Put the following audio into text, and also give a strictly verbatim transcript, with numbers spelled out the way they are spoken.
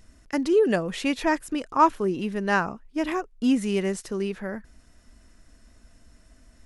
And do you know, she attracts me awfully even now, yet how easy it is to leave her.